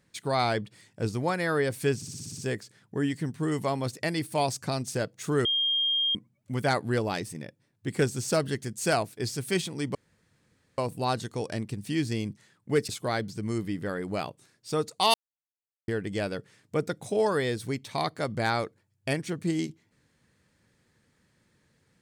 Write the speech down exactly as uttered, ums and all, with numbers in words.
described as the one area of physics where you can prove almost any false concept true without realizing it, because the subject itself is sufficiently both logical and confusing, which describes the movie very well. So it's all here together. But the core is we talk about entropy